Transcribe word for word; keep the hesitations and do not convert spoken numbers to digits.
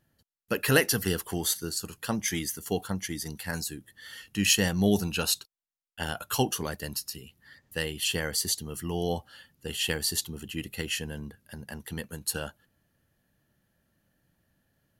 But collectively, of course, the sort of countries, the four countries in Kanzuk, do share more than just uh, a cultural identity. They share a system of law, they share a system of adjudication and, and, and commitment to